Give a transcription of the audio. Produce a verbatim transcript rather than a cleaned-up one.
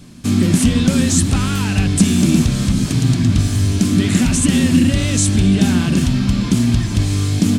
El cielo es para ti, dejas de respirar.